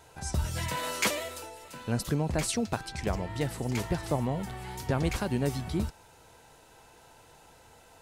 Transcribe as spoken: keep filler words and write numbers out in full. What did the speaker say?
L'instrumentation particulièrement bien fournie et performante permettra de naviguer